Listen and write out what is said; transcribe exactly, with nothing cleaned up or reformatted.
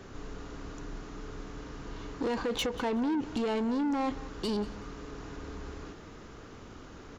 Я хочу камин и Амина и